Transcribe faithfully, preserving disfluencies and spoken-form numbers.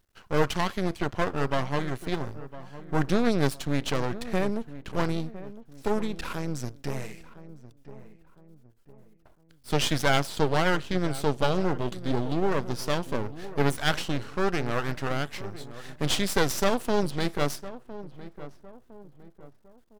or talking with your partner about how you're feeling. We're doing this to each other ten, twenty, thirty times a day. So she's asked, so why are humans so vulnerable to the allure of the cell phone if it's actually hurting our interactions? And she says, cell phones make us